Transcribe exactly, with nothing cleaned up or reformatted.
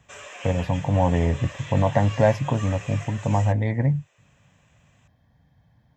pero son como de, de tipo no tan clásico, sino que un poquito más alegre.